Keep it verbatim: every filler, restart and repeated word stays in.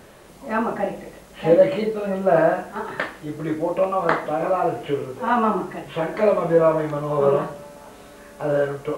ஆமா கரெக்ட். சில கீர்த்தனங்கள்ல இப்படி போட்டோம்னா தகராறு சொல்றது. ஆமா ஆமா கரெக்ட். சங்கர மதிராமை மனோகரம் அதை விட்டோம்.